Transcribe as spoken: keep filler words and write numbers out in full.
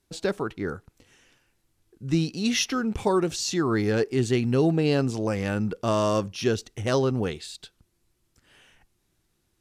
effort here. The eastern part of Syria is a no man's land of just hell and waste.